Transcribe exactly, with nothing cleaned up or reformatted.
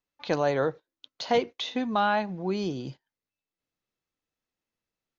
Calculator taped to my Wii.